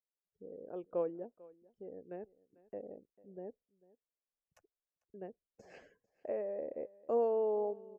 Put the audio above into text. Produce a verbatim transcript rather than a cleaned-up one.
και αλκοόλια. Και ναι, ε, ναι, ναι. Ε, ο